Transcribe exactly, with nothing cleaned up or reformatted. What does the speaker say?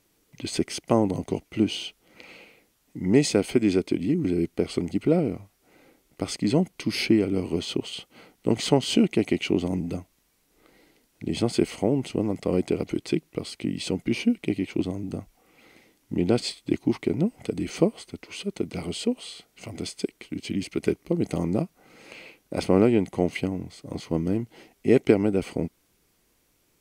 de s'expandre encore plus. Mais ça fait des ateliers où vous avez personne qui pleure, parce qu'ils ont touché à leurs ressources. Donc, ils sont sûrs qu'il y a quelque chose en dedans. Les gens s'effrontent souvent dans le travail thérapeutique parce qu'ils sont plus sûrs qu'il y a quelque chose en dedans. Mais là, si tu découvres que non, tu as des forces, tu as tout ça, tu as de la ressource, fantastique, tu l'utilises peut-être pas, mais tu en as. À ce moment-là, il y a une confiance en soi-même et elle permet d'affronter.